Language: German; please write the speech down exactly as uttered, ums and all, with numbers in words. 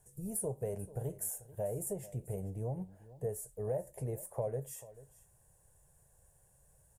Isobel Briggs Reisestipendium des Radcliffe College